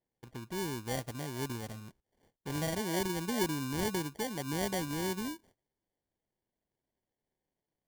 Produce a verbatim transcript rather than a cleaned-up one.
எடுத்துக்கிட்டு வேகமாக ஓடி வராங்க. எல்லாரும் ஓடி வந்து ஒரு மேடு இருக்குது, அந்த மேடை ஏறி